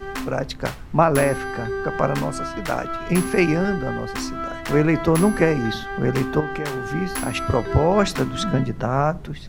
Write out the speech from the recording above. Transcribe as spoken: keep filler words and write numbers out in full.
prática maléfica para a nossa cidade, enfeiando a nossa cidade. O eleitor não quer isso. O eleitor quer ouvir as propostas dos candidatos,